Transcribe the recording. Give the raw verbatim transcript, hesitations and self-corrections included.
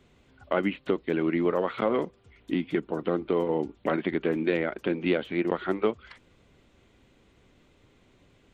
ha visto que el Euribor ha bajado y que por tanto parece que tendría, tendría a seguir bajando.